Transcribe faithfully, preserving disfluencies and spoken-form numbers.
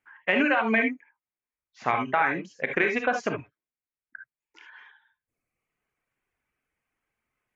environment, sometimes a crazy customer.